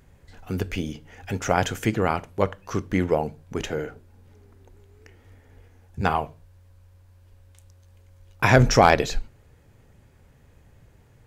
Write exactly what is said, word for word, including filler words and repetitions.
on the P and try to figure out what could be wrong with her. Now, I haven't tried it.